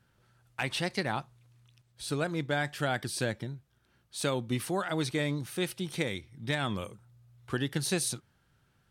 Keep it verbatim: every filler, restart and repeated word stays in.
I checked it out. So let me backtrack a second. So before I was getting fifty K download, pretty consistent.